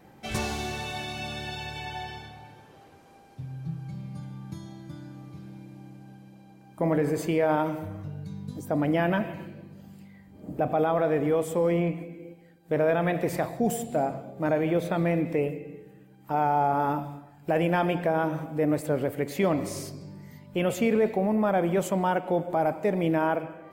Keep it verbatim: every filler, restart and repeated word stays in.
Como les decía esta mañana, la palabra de Dios hoy verdaderamente se ajusta maravillosamente a la dinámica de nuestras reflexiones y nos sirve como un maravilloso marco para terminar